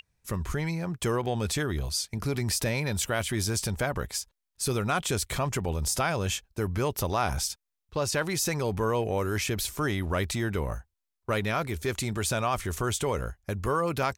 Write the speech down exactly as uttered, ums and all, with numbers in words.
From premium, durable materials, including stain and scratch-resistant fabrics. So they're not just comfortable and stylish, they're built to last. Plus, every single Burrow order ships free right to your door. Right now, get fifteen percent off your first order at burrow dot